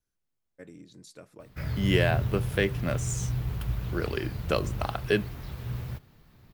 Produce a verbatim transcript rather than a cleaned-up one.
and stuff like that. Yeah, the fakeness really does not. It